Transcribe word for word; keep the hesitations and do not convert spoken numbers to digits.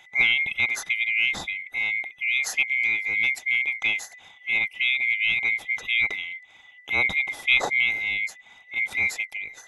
Don't take the face in your hands and face it.